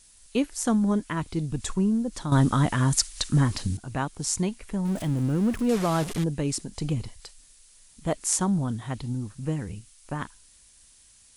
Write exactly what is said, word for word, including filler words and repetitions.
If someone acted between the time I asked Matten about the snake film and the moment we arrived in the basement to get it, that someone had to move very fast.